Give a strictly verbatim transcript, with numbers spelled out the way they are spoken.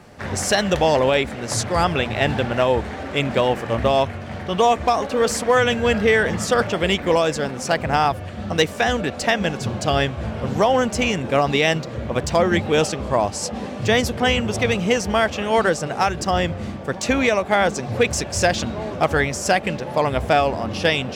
Send the ball away from the scrambling Enda Minogue in goal for Dundalk. Dundalk battled through a swirling wind here in search of an equaliser in the second half, and they found it ten minutes from time when Ronan Teagan got on the end of a Tyreek Wilson cross. James McLean was giving his marching orders and added time for two yellow cards in quick succession after getting second following a foul on Shane